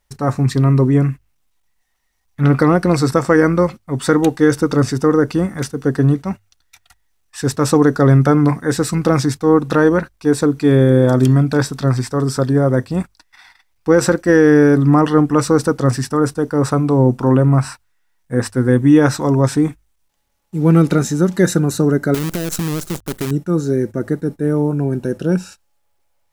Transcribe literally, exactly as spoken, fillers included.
está funcionando bien. En el canal que nos está fallando, observo que este transistor de aquí, este pequeñito, se está sobrecalentando. Ese es un transistor driver, que es el que alimenta este transistor de salida de aquí. Puede ser que el mal reemplazo de este transistor esté causando problemas este, de vías o algo así. Y bueno, el transistor que se nos sobrecalienta es uno de estos pequeñitos de paquete T O noventa y tres.